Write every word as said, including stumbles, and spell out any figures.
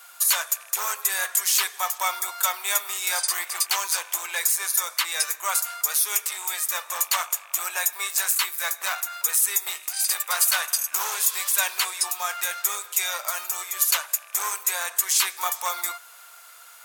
Son, don't dare to shake my palm, you come near me, I break your bones. I do like this or clear the grass. When shorty with step on back, do like me, just leave like that. When see me, step aside. No stakes, I know you mother, don't care, I know you son. Don't dare to shake my palm, you